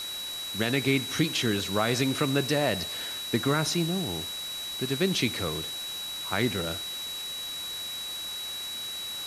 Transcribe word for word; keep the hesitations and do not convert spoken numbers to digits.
Renegade preachers rising from the dead, the grassy knoll, the Da Vinci Code, Hydra.